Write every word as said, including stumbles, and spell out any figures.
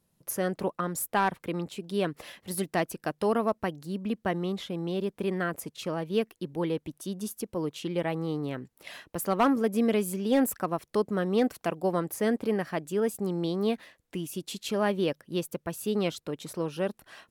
центру Амстар в Кременчуге, в результате которого погибли по меньшей мере тринадцать человек и более пятидесяти получили ранения. По словам Владимира Зеленского, в тот момент в торговом центре находилось не менее тысячи человек. Есть опасения, что число жертв